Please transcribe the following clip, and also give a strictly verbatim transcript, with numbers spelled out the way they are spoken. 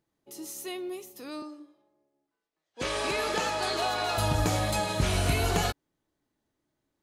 to see me through. You got the love.